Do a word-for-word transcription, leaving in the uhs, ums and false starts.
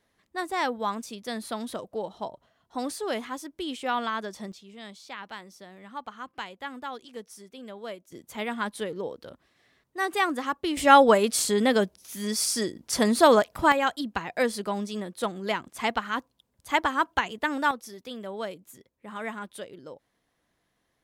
那在王启正松手过后，洪世伟他是必须要拉着陈其轩的下半身，然后把他摆荡到一个指定的位置，才让他坠落的。那这样子他必须要维持那个姿势，承受了快要一百二十公斤的重量，才把他才把他摆荡到指定的位置，然后让他坠落。